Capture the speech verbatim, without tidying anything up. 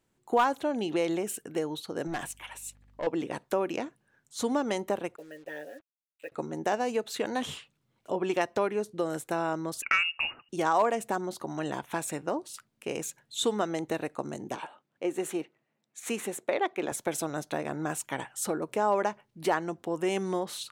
cuatro niveles de uso de máscaras: obligatoria, sumamente recomendada, recomendada y opcional. Obligatorios, donde estábamos, y ahora estamos como en la fase dos, que es sumamente recomendado. Es decir, sí se espera que las personas traigan máscara, solo que ahora ya no podemos